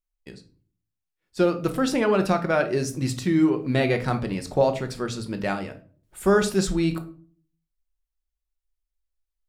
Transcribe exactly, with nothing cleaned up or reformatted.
is. So the first thing I want to talk about is these two mega companies, Qualtrics versus Medallia. First this week,